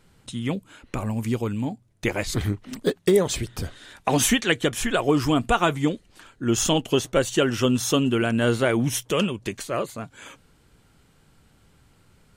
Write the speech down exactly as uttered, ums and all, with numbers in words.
par l'environnement terrestre. Et, et ensuite Ensuite, la capsule a rejoint par avion le centre spatial Johnson de la NASA à Houston, au Texas, hein,